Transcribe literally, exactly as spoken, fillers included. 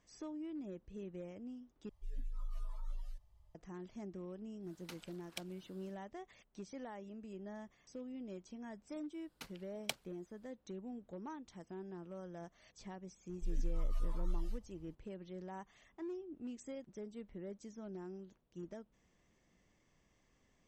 所有的配备呢，谈很多呢，我这边在那个没注意来的，其实啦，因为呢，所有的情啊，证据配备电视的这本国漫查上拿了了，差别是这些，这个芒果这个配备啦，安尼 mix 证据配备制作人记得。